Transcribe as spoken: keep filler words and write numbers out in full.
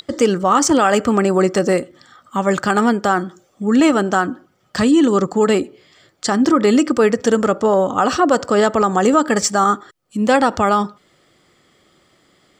வாசல் அழைப்பு மணி ஒலித்தது. அவள் கணவன்தான் உள்ளே வந்தான், கையில் ஒரு கூடை. சந்துரு டெல்லிக்கு போயிட்டு திரும்புகிறப்போ அலகாபாத் கொய்யாப்பழம் மலிவாக கிடச்சிதான், இந்தாடா பழம்.